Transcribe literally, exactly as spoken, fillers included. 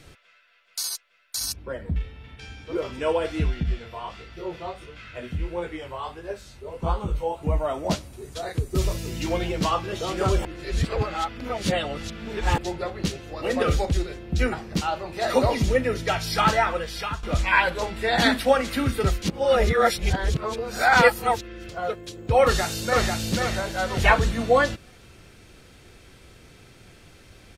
Brandon, you have no idea what you're getting involved in. Feel comfortable. And if you want to be involved in this, I'm going to talk whoever I want. Exactly. If you want to get involved in this, you know what? It's going on. You don't care. Windows. Dude, I don't care. Cookie's windows got shot out with a shotgun. I don't care. two twenty-twos to the floor. Here, I don't know. Uh, daughter got smacked, got smacked. Is that what you want?